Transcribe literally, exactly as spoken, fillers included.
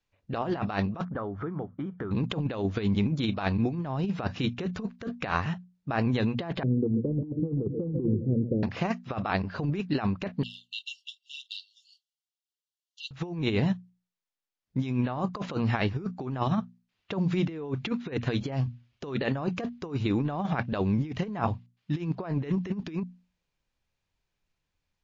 Đó là bạn bắt đầu với một ý tưởng trong đầu về những gì bạn muốn nói và khi kết thúc tất cả, bạn nhận ra rằng mình đang đi theo một con đường hoàn toàn khác và bạn không biết làm cách nào. Vô nghĩa. Nhưng nó có phần hài hước của nó. Trong video trước về thời gian, tôi đã nói cách tôi hiểu nó hoạt động như thế nào, liên quan đến tính tuyến.